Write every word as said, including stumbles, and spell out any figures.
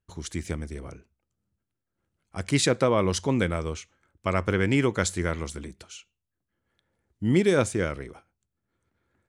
justicia medieval. Aquí se ataba a los condenados para prevenir o castigar los delitos. Mire hacia arriba.